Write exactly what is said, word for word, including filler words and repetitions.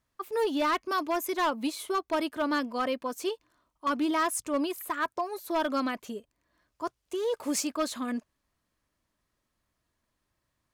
आफ्नो याटमा बसेर विश्व परिक्रमा गरेपछि अभिलाष टोमी सातौँ स्वर्गमा थिए। कति खुसीको क्षण!